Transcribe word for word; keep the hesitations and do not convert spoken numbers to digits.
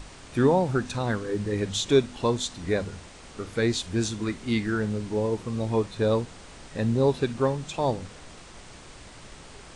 Through all her tirade, they had stood close together, her face visibly eager in the glow from the hotel, and Milt had grown taller.